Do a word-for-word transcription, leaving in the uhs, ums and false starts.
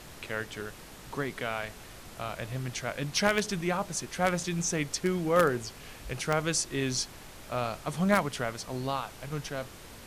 character, great guy, uh, and him and Tra- and Travis did the opposite. Travis didn't say two words, and Travis is, uh, I've hung out with Travis a lot. I know Trav